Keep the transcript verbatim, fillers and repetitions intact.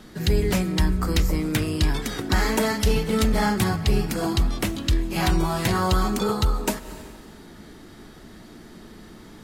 vile nakuzimia, mara kidunda mapigo ya moyo wangu.